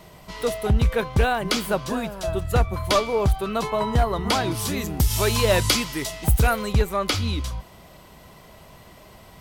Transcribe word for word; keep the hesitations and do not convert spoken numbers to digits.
То, что никогда не забыть, тот запах волос, что наполняла мою жизнь. Твои обиды и странные звонки,